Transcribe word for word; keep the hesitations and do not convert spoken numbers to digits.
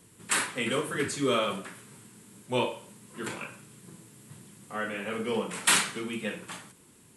Hey, don't forget to, um, well, you're fine. All right, man, have a good one. Good weekend.